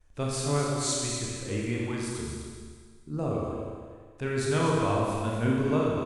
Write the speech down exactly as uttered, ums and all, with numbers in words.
Thus whoever speaketh alien wisdom, lo, there is no above and no below.